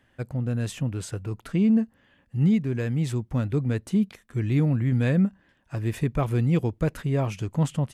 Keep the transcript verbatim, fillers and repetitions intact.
la condamnation de sa doctrine, ni de la mise au point dogmatique que Léon lui-même avait fait parvenir au patriarche de Constantinople